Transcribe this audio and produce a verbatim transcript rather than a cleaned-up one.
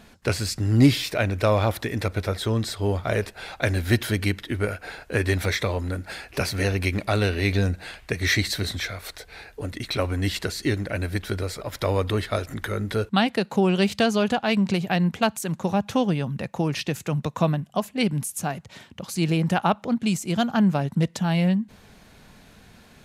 dass es nicht eine dauerhafte Interpretationshoheit, eine Witwe gibt über äh, den Verstorbenen. Das wäre gegen alle Regeln der Geschichtswissenschaft. Und ich glaube nicht, dass irgendeine Witwe das auf Dauer durchhalten könnte. Maike Kohl-Richter sollte eigentlich einen Platz im Kuratorium der Kohl-Stiftung bekommen, auf Lebenszeit. Doch sie lehnte ab und ließ ihren Anwalt mitteilen: